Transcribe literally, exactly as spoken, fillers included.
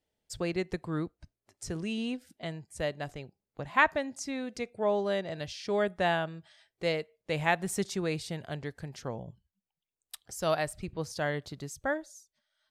persuaded the group to leave and said nothing would happen to Dick Rowland and assured them that they had the situation under control. So as people started to disperse,